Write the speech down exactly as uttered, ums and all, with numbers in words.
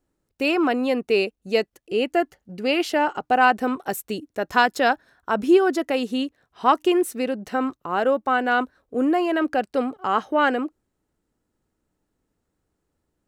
ते मन्यन्ते यत् एतत् द्वेष अपराधम् अस्ति तथा च अभियोजकैः हॉकिन्स् विरुद्धं आरोपानाम् उन्नयनं कर्तुम् आह्वानं कृतम्।